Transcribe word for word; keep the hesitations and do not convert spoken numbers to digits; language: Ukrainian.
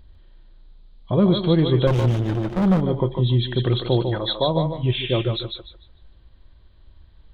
Але в історії з одержанням Європи на Великокнязівський престол Ярославом є ще один спосіб.